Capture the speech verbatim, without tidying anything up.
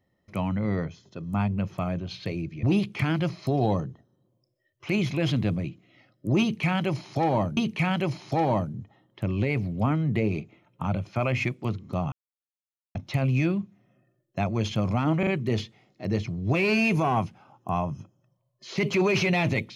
on earth to magnify the Savior. We can't afford, please listen to me, we can't afford, we can't afford to live one day out of fellowship with God. I tell you that we're surrounded this uh, this wave of of situation ethics.